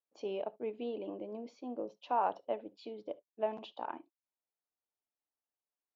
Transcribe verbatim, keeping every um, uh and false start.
of revealing the new singles chart every Tuesday lunchtime.